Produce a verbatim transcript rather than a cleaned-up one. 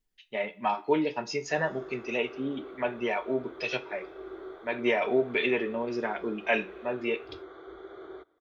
يعني مع كل خمسين سنة ممكن تلاقي فيه مجدي يعقوب اكتشف حاجة، مجدي يعقوب قدر إن هو يزرع القلب، مجدي